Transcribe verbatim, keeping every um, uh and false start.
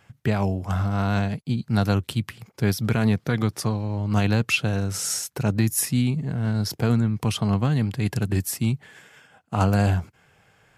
biał i nadal kipi. To jest branie tego, co najlepsze z tradycji, z pełnym poszanowaniem tej tradycji, ale